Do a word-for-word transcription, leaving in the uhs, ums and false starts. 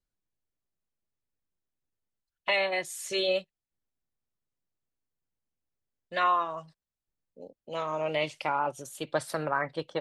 Eh sì, no, no, non è il caso. Sì, poi sembra anche che